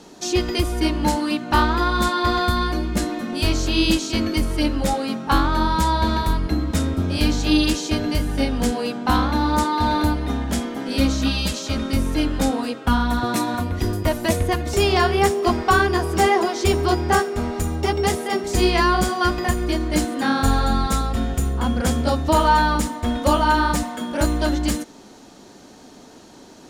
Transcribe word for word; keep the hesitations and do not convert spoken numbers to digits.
Ježíši, ty jsi můj Pán, Ježíši, ty jsi můj Pán, Ježíši, ty jsi můj Pán, Ježíši, ty jsi můj Pán. Tebe jsem přijal jako Pána svého života, tebe jsem přijal a tak tě teď znám. A proto volám, volám, proto vždycky